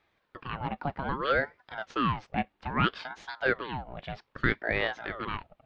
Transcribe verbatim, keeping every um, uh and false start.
Okay, I'm gonna click on the mirror, and it says the direction center view, which is creepy as hell.